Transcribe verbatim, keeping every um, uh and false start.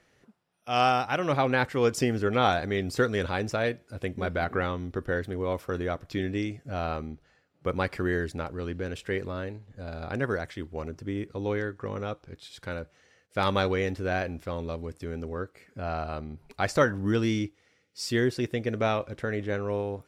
Uh, I don't know how natural it seems or not. I mean, certainly in hindsight, I think my background prepares me well for the opportunity. Um, but my career has not really been a straight line. Uh, I never actually wanted to be a lawyer growing up. It's just kind of found my way into that and fell in love with doing the work. Um, I started really seriously thinking about attorney general